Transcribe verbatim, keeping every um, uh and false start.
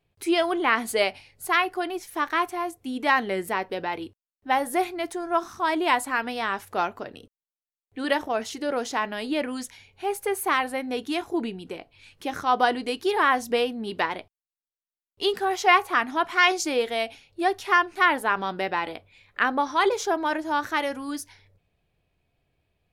توی اون لحظه سعی کنید فقط از دیدن لذت ببرید و ذهنتون رو خالی از همه افکار کنید. نور خورشید و روشنایی روز حس سرزندگی خوبی میده که خواب‌آلودگی رو از بین میبره. این کار شاید تنها پنج دقیقه یا کمتر زمان ببره، اما حال شما رو تا آخر روز